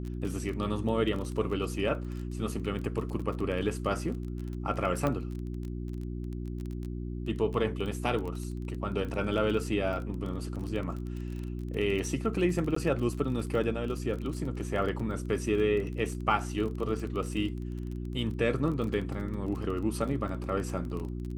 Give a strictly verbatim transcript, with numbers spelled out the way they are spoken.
es decir, no nos moveríamos por velocidad, sino simplemente por curvatura del espacio, atravesándolo. Tipo, por ejemplo, en Star Wars, que cuando entran a la velocidad, bueno, no sé cómo se llama, eh, sí creo que le dicen velocidad luz, pero no es que vayan a velocidad luz, sino que se abre como una especie de espacio, por decirlo así, interno, en donde entran en un agujero de gusano y van atravesando